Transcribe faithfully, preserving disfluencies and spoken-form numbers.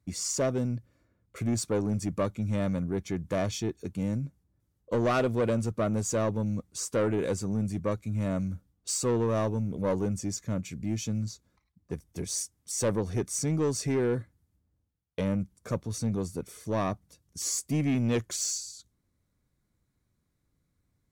seven, produced by Lindsey Buckingham and Richard Dashit again. A lot of what ends up on this album started as a Lindsey Buckingham solo album, while Lindsey's contributions. There's several hit singles here, and a couple singles that flopped. Stevie Nicks